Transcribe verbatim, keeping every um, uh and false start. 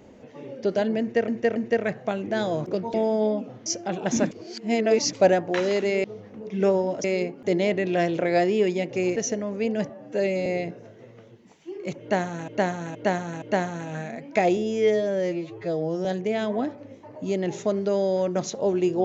totalmente respaldados con todas las acciones para poder eh, lo, eh, tener el, el regadío, ya que se nos vino este esta, esta, esta, esta caída del caudal de agua y en el fondo nos obligó